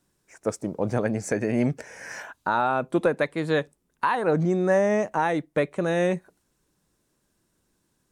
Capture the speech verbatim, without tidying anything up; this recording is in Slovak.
to s tým oddeleným sedením. A tuto je také, že aj rodinné, aj pekné.